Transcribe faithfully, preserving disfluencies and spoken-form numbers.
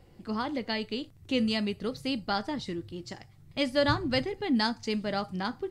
गुहार लगाई गई कि नियमित रूप से बाजार शुरू किए जाए। इस दौरान वेदर पर नाग चैम्बर ऑफ नागपुर